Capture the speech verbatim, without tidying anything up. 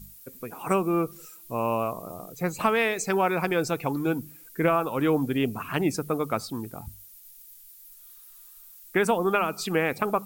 또 여러 그 어, 사회 생활을 하면서 겪는 그러한 어려움들이 많이 있었던 것 같습니다. 그래서 어느 날 아침에 창밖